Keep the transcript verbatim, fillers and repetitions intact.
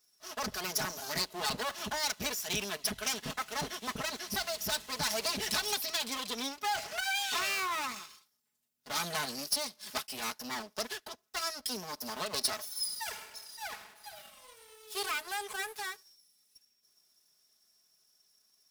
और कलेजा मोड़े को आगो और फिर शरीर में जकड़न अकड़न मकड़न सब एक साथ पैदा है गई। हम सीना गिरो जमीन पर। रामलाल नीचे बाकी आत्मा ऊपर। कुत्तान की मौत मरो बेचारो। ये रामलाल कौन था?